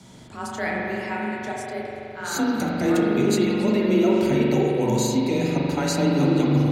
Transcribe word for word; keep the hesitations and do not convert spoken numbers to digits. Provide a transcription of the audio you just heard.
Pastor, and we haven't adjusted. 辛格繼續表示，我哋未有睇到俄羅斯嘅核態勢有任何